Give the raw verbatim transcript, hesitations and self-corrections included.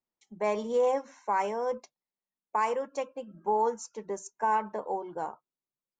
Belyaev fired pyrotechnic bolts to discard the Volga.